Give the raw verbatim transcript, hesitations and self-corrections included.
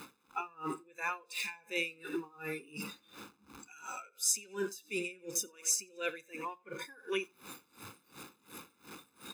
um, without having my uh, sealant being able to like seal everything off. But apparently